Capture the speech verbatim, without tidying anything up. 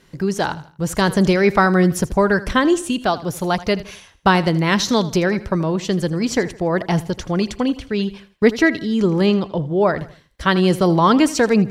Guza. Wisconsin dairy farmer and supporter Connie Seefeld was selected by the National Dairy Promotions and Research Board as the twenty twenty-three Richard E. Ling Award. Connie is the longest-serving